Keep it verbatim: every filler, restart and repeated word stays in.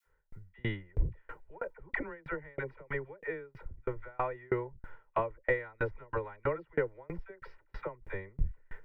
B. What, who can raise their hand and tell me what is the value of A on this number line? Notice we have one sixth something.